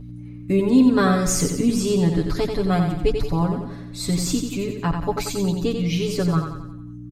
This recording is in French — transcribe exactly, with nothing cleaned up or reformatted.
Une immense usine de traitement du pétrole se situe à proximité du gisement.